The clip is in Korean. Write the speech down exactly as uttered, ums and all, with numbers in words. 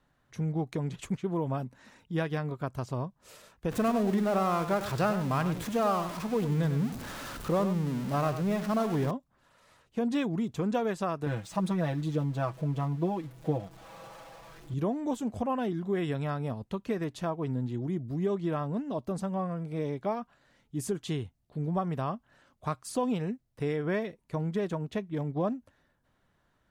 중국 경제 중심으로만 이야기한 것 같아서 베트남은 우리나라가 가장 많이 투자하고 있는 그런 나라 중에 하나고요. 현재 우리 전자회사들 삼성이나 엘지전자 공장도 있고 이런 곳은 코로나십구의 영향에 어떻게 대처하고 있는지 우리 무역이랑은 어떤 상관관계가 있을지 궁금합니다. 곽성일 대외경제정책연구원